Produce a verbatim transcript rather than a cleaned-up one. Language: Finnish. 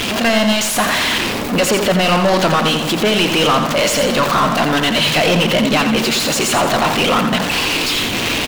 treeneissä. Ja sitten meillä on muutama vinkki pelitilanteeseen, joka on tämmöinen ehkä eniten jännitystä sisältävä tilanne.